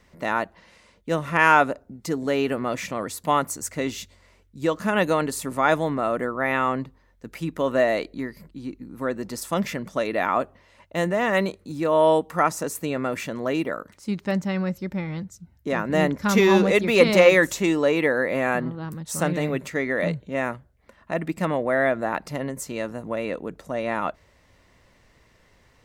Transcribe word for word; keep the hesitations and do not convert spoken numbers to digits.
that you'll have delayed emotional responses because you'll kind of go into survival mode around the people that you're you, where the dysfunction played out, and then you'll process the emotion later. So you'd spend time with your parents. Yeah, and then two, it'd be kids. a day or two later, and oh, something later. would trigger it. Mm. Yeah, I had to become aware of that tendency of the way it would play out.